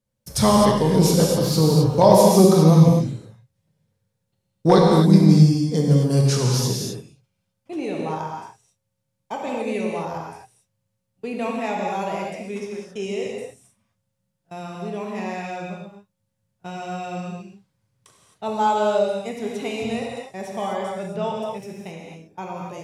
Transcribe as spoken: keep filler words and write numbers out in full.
Topic on this episode of Bosses of Columbia. What do we need in the metro city? We need a lot. I think we need a lot. We don't have a lot of activities for kids. Uh, we don't have um, a lot of entertainment as far as adult entertainment, I don't think.